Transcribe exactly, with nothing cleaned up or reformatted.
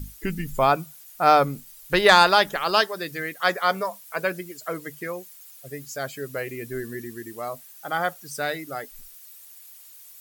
Could be fun. Um, but yeah, I like it. I like what they're doing. I, I'm not, I don't think it's overkill. I think Sasha and Bayley are doing really, really well. And I have to say, like,